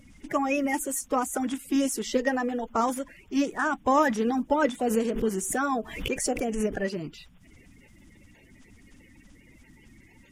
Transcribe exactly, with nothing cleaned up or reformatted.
ficam aí nessa situação difícil, chega na menopausa e, ah, pode, não pode fazer reposição? O que, que o senhor tem a dizer para a gente?